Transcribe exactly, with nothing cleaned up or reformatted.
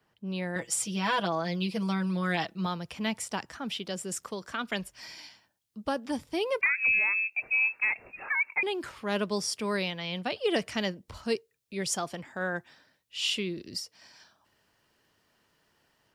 near Seattle, and you can learn more at mama connects dot com. She does this cool conference. But the thing about an incredible story, and I invite you to kind of put yourself in her shoes.